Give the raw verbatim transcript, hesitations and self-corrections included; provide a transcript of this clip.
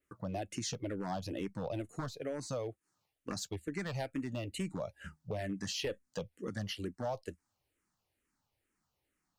when that tea shipment arrives in April. And of course, it also, lest we forget, it happened in Antigua when the ship that eventually brought the